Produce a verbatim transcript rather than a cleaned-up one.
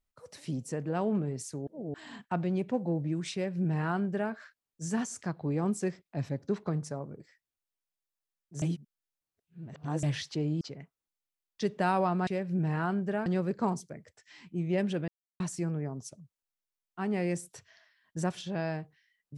kotwicę dla umysłu, aby nie pogubił się w meandrach zaskakujących efektów końcowych. Wreszcie idzie. Czytałam się w meandrach Aniowy konspekt i wiem, że będzie pasjonująco. Ania jest zawsze